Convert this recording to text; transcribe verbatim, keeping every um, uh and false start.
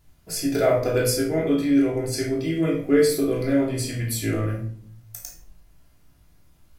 Si tratta del secondo titolo consecutivo in questo torneo di esibizione.